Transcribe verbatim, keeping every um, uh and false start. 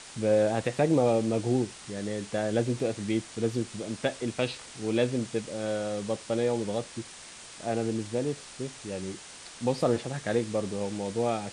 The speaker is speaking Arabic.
ب- هتحتاج م- مجهود. يعني انت لازم تبقى في البيت، ولازم تبقى متقل فشخ، ولازم تبقى بطانية ومتغطي. انا بالنسبة لي الصيف يعني، بص انا مش هضحك عليك برضو، هو الموضوع